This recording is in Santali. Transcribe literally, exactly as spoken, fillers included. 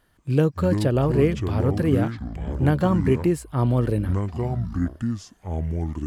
ᱞᱟᱹᱣᱠᱟᱹ ᱪᱟᱞᱟᱣ ᱨᱮ ᱵᱷᱟᱨᱚᱛ ᱨᱮᱭᱟᱜ ᱱᱟᱜᱟᱢ ᱵᱨᱤᱴᱤᱥ ᱟᱢᱚᱞ ᱨᱮᱱᱟᱜ